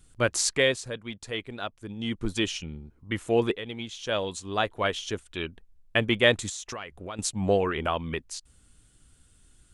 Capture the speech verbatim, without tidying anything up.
But scarce had we taken up the new position before the enemy's shells likewise shifted and began to strike once more in our midst.